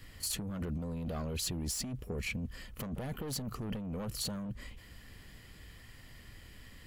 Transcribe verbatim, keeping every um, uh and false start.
two hundred million dollars Series C portion from backers including North Zone,